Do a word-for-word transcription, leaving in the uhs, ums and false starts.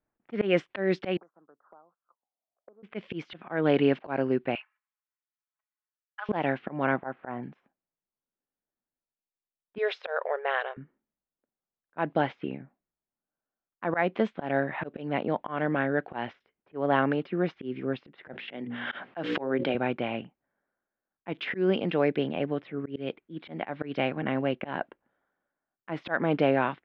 Today is Thursday, December twelfth. It is the Feast of Our Lady of Guadalupe. A letter from one of our friends. Dear Sir or Madam, God bless you. I write this letter hoping that you'll honor my request to allow me to receive your subscription of Forward Day by Day. I truly enjoy being able to read it each and every day when I wake up. I start my day off